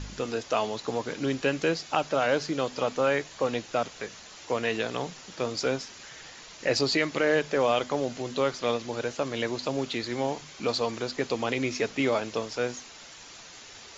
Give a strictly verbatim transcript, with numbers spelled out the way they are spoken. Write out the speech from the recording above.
donde estábamos, como que no intentes atraer, sino trata de conectarte con ella, ¿no? Entonces, eso siempre te va a dar como un punto extra. A las mujeres también les gusta muchísimo los hombres que toman iniciativa, entonces